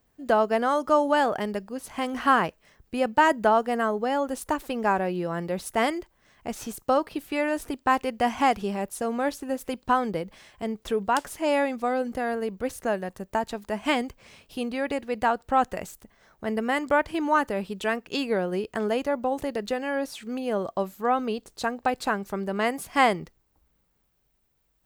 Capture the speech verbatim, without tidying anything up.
Dog and I'll go well and the goose hang high. Be a bad dog and I'll whale the stuffing out of you, understand?" As he spoke, he fearlessly patted the head he had so mercilessly pounded, and though Buck's hair involuntarily bristled at the touch of the hand, he endured it without protest. When the man brought him water, he drank eagerly, and later bolted a generous meal of raw meat, chunk by chunk, from the man's hand.